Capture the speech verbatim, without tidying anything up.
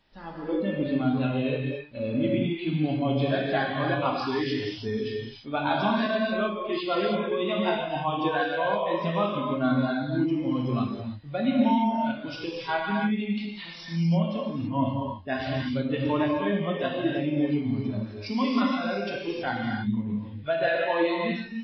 تحولات امروز منطقه می‌بینید که مهاجرت در حال افزایش هستش و از آن طرف کشورهای اروپایی هم از مهاجرت‌ها انتقاد می‌کنند، از موج مهاجران. ولی ما پشت پرده می‌بینیم که تصمیمات اونها دخیل و دخالت‌های اونها دخیل در این موج مهاجرت. شما این مسئله رو چطور تحلیل می‌کنید و در آینده